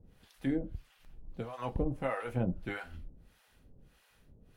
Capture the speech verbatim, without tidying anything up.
Du, det var nok om fæle fint du.